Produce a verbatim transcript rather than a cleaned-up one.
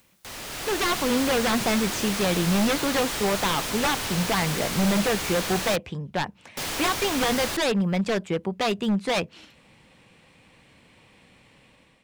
路加福音六章三十七节里面，耶稣就说到：不要评断人，你们就绝不被评断；不要定人的罪，你们就绝不被定罪。